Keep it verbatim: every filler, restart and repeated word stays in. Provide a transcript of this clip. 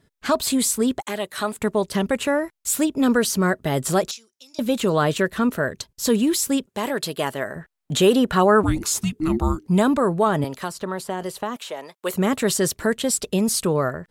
Helps you sleep at a comfortable temperature? Sleep Number Smart Beds let you individualize your comfort so you sleep better together. J D Power ranks Sleep Number number one in customer satisfaction with mattresses purchased in-store.